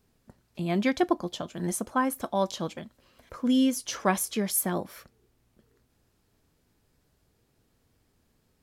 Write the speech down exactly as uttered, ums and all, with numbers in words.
and your typical children. This applies to all children. Please trust yourself.